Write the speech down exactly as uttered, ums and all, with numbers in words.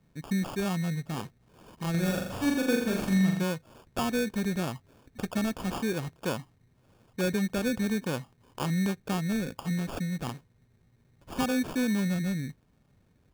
김씨 아마니가 아예 사제를 결심하고 딸을 데리러 북한에 다시 왔죠. 외동딸을 데리고 압록강을 건넜습니다. 서른 씨 노년은